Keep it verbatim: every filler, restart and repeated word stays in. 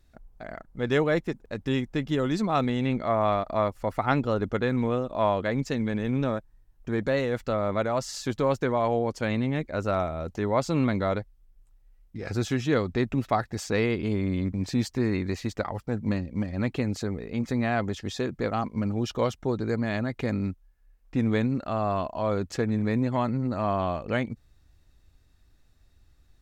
Ja, men det er jo rigtigt, at det, det giver jo lige så meget mening at, at få forankret det på den måde, og ringe til en veninde, og du ved, bagefter, var det også, synes du også, det var overtræning, ikke? Altså, det er jo også sådan, man gør det. Ja, så synes jeg jo, det du faktisk sagde i, den sidste, i det sidste afsnit med, med anerkendelse, en ting er, hvis vi selv bliver ramt, men husk også på det der med at anerkende din ven, og, og tage din ven i hånden, og ring